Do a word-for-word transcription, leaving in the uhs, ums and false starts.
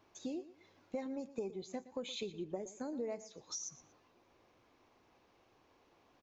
pied permettait de s'approcher du bassin de la source.